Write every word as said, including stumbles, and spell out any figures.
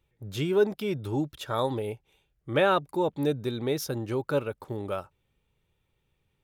जीवन की धूप-छाँव में मैं आपको अपने दिल में संजो कर रखूँगा।